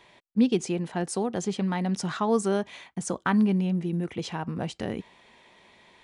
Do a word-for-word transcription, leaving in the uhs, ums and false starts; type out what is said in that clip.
Mir geht's jedenfalls so, dass ich in meinem Zuhause es so angenehm wie möglich haben möchte.